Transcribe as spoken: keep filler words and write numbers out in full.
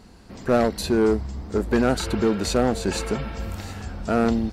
Proud to have been asked to build the sound system, and